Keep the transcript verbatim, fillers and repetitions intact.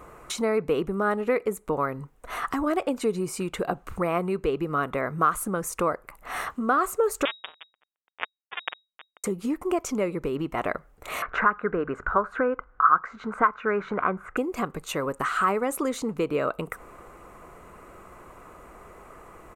Baby monitor is born. I want to introduce you to a brand new baby monitor, Masimo Stork. Masimo Stork, so you can get to know your baby better. Track your baby's pulse rate, oxygen saturation, and skin temperature with the high-resolution video and